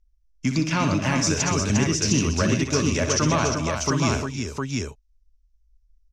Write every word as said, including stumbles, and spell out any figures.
You can count on access to a committed team ready to go the extra mile for you. For you.